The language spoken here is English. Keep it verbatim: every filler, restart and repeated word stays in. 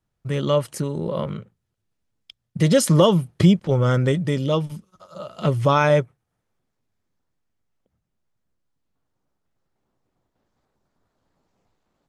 They love to um they just love people, man. They they love a a vibe.